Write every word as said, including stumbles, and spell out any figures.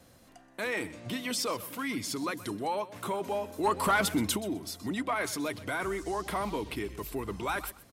And get yourself free select DeWalt, Cobalt, or Craftsman tools when you buy a select battery or combo kit before the Black